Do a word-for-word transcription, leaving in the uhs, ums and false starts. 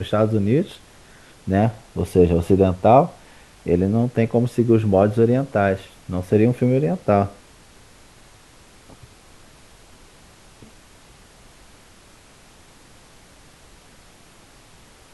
Estados Unidos, né? Ou seja, ocidental, ele não tem como seguir os modos orientais. Não seria um filme oriental.